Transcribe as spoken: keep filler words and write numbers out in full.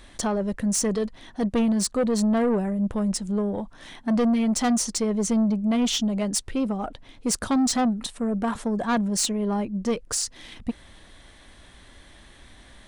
Tulliver considered, had been as good as nowhere in point of law, and in the intensity of his indignation against Pivart, his contempt for a baffled adversary like Dix,